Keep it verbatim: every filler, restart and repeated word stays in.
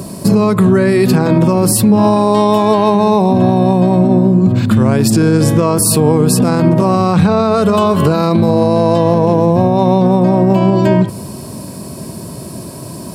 the great and the small. Christ is the source and the head of them all.